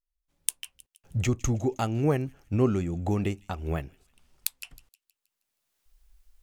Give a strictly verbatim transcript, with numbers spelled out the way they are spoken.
Jotugo ang'wen noloyo gonde ang'wen.